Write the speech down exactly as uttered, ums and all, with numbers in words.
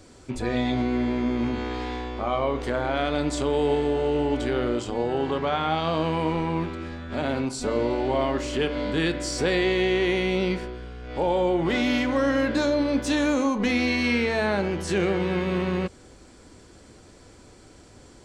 How gallant soldiers hold about, and so our ship did save. Oh, we were doomed to be entombed.